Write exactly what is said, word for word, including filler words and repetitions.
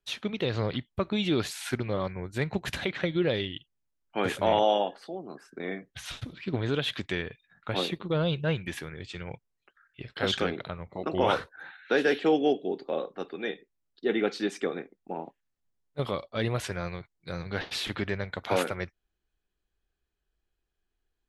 宿みたいにその一泊以上するのは、あの、全国大会ぐらいはい。ですね。ああ、そうなんですね。そう結構珍しくて、合はい。宿がない、ないんですよね、うちの、いや通ってた、確かに。あの、高校は。なんか、大体強豪校とかだとね、やりがちですけどね。まなんかありますよね、あの、あの合宿でなんかあ、はい。パスタめ